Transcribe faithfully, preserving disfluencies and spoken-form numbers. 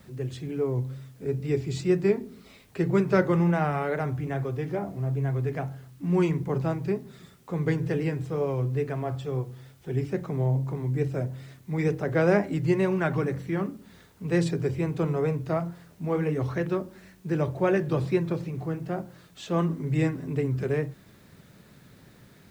del siglo diecisiete, que cuenta con una gran pinacoteca, una pinacoteca muy importante, con veinte lienzos de Camacho Felices como, como piezas muy destacadas, y tiene una colección de setecientos noventa muebles y objetos, de los cuales doscientos cincuenta son bien de interés.